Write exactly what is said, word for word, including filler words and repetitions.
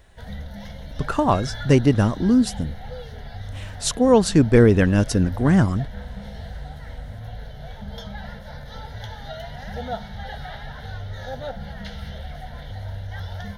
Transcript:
because they did not lose them. Squirrels who bury their nuts in the ground